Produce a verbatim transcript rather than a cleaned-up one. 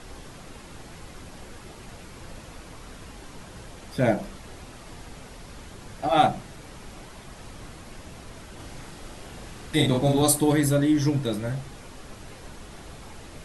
Certo. Ah, sim, então com duas torres ali juntas, né?